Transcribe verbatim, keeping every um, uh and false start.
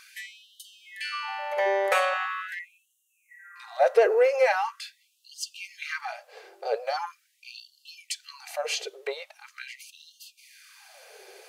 Let that ring out. Once again, we have a, a no note on the first beat of measure five.